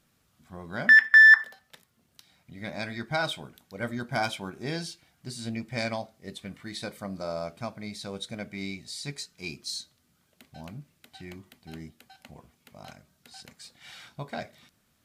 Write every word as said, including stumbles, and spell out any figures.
program. You're going to enter your password. Whatever your password is, this is a new panel. It's been preset from the company, so it's going to be six eights. One, two, three, four, five, six. Okay.